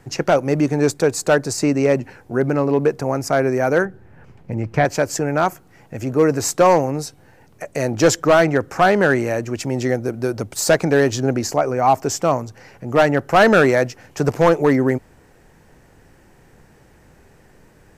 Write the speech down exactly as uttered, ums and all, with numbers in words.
chip out. Maybe you can just start to see the edge ribbon a little bit to one side or the other, and you catch that soon enough. And if you go to the stones and just grind your primary edge, which means you're gonna, the, the, the secondary edge is going to be slightly off the stones, and grind your primary edge to the point where you remove